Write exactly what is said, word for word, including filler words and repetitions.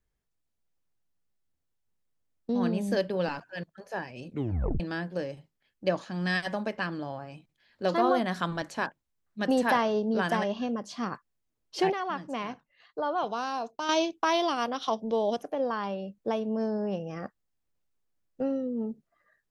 อือ๋อนี่เซิร์ชดูมละเกินมั่นใจเห็นมากเลยเดี๋ยวครั้งหน้าต้องไปตามรอยแล้วก็เลใช่เมื่อยนะคะมัทฉะมัทฉะมีใจมีใจร้านอะไรให้มัทฉะชื่อน่ารักไหมมัทฉะแล้วแบบว่าป้ายป้ายร้านนะคะคุณโบเขาจะเป็นลายลายมืออย่างเงี้ยอืม